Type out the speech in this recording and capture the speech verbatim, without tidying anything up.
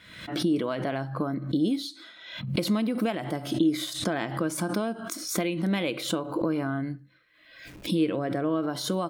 híroldalakon is, és mondjuk veletek is találkozhatott, szerintem elég sok olyan híroldal olvasó,